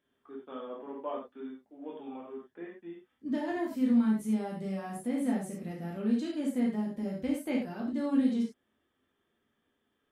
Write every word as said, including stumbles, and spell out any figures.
că s-a aprobat cu votul majorității. Dar afirmația de astăzi a secretarului C E C este dată peste cap de o înregistrare